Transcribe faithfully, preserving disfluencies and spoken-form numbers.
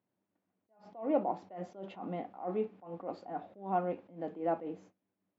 There are stories about Spencer Chapman, Ariff Bongso, and Ho Rih Hwa in the database.